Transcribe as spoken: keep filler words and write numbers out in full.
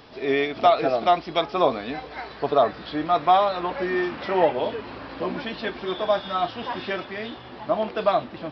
Fra z Francji, Barcelony, nie? Po Francji, czyli ma dwa loty czołowo, to musicie przygotować na szósty sierpień na Monteban tysiąc